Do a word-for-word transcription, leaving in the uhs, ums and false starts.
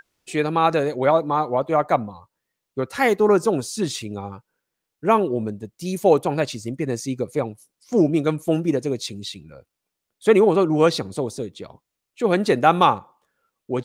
觉他妈的我要妈我要对他干嘛？有太多的这种事情啊，让我们的 default 状态其实已经变成是一个非常负面跟封闭的这个情形了。所以你问我说如何享受社交，就很简单嘛。我